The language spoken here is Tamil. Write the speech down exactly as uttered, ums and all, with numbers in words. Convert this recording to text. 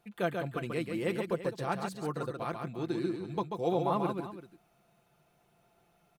கிரெடிட் கார்டு கம்பெனிங்க ஏகப்பட்ட சார்ஜஸ் போடுறத பார்க்கும்போது ரொம்ப கோவமா வருது.